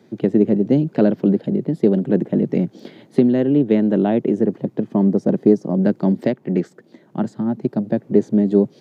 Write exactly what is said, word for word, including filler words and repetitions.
कैसे दिखाई देते हैं, कलरफुल दिखाई देते हैं, सेवन कलर दिखाई देते हैं। Similarly when the light is reflected from the surface of the compact disc, और साथ ही कॉम्पैक्ट डिस्क में जो